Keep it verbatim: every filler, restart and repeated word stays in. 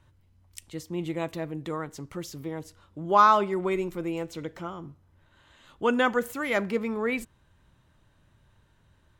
Just means you're going to have to have endurance and perseverance while you're waiting for the answer to come. Well, number three, I'm giving reason.